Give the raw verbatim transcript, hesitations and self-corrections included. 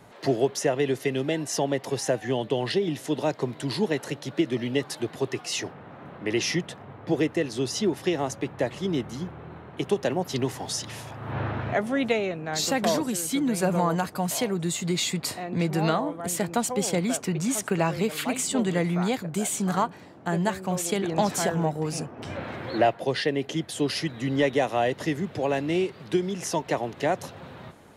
Pour observer le phénomène sans mettre sa vue en danger, il faudra comme toujours être équipé de lunettes de protection. Mais les chutes pourraient-elles aussi offrir un spectacle inédit et totalement inoffensif. Chaque jour ici, nous avons un arc-en-ciel au-dessus des chutes. Mais demain, certains spécialistes disent que la réflexion de la lumière dessinera un arc-en-ciel entièrement rose. La prochaine éclipse aux chutes du Niagara est prévue pour l'année deux mille cent quarante-quatre.